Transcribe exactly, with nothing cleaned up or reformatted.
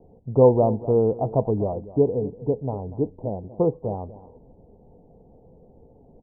Go run for a couple yards. Get eight, get nine, get ten. First down.